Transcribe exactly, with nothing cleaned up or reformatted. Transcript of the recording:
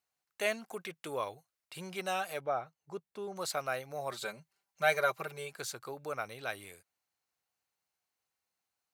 तेनकुटिट्टुआव धींगिना एबा गुट्टू मोसानाय महरजों नायग्राफोरनि गोसोखौ बोनानै लायो।